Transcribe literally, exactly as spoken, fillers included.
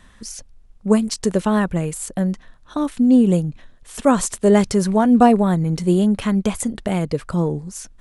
went to the fireplace and, half kneeling, thrust the letters one by one into the incandescent bed of coals.